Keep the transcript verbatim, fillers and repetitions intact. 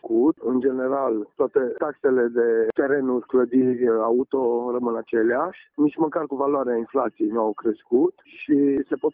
În general, toate taxele de terenuri, clădiri, auto rămân aceleași. Nici măcar cu valoarea inflației nu au crescut și se pot